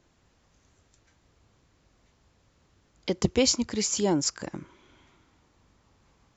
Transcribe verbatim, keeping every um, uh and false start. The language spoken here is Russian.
эта песня крестьянская